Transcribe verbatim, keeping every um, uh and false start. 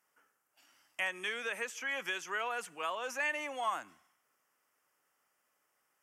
and knew the history of Israel as well as anyone.